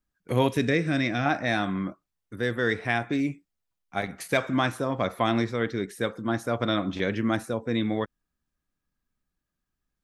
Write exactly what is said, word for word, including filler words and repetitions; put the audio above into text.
Well, today, honey, I am very, very happy. I accepted myself. I finally started to accept myself, and I don't judge myself anymore.